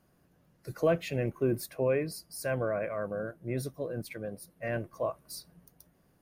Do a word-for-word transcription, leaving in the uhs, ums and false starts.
The collection includes toys, samurai armor, musical instruments, and clocks.